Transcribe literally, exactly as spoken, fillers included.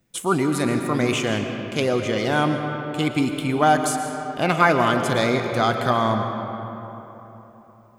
For news and information, K O J M, K P Q X, and Highline Today dot com.